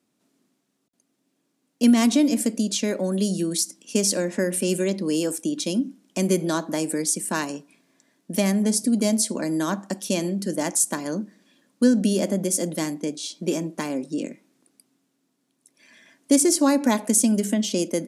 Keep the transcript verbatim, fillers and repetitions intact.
Imagine if a teacher only used his or her favorite way of teaching and did not diversify. Then the students who are not akin to that style will be at a disadvantage the entire year. This is why practicing differentiated